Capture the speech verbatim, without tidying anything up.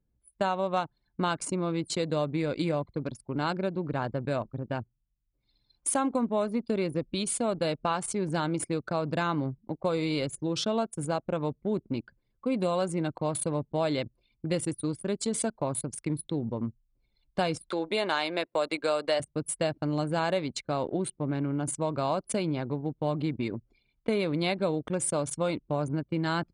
stavova, Maksimović je dobio i Oktobarsku nagradu grada Beograda. Sam kompozitor je zapisao da je Pasiju zamislio kao dramu u kojoj je slušalac zapravo putnik koji dolazi na Kosovo polje, gde se susreće sa kosovskim stubom. Taj stub je naime podigao despot Stefan Lazarević kao uspomenu na svoga oca i njegovu pogibiju, te je u njega uklesao svoj poznati natpis